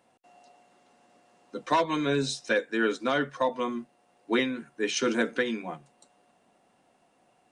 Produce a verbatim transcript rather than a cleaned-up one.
The problem is that there is no problem when there should have been one.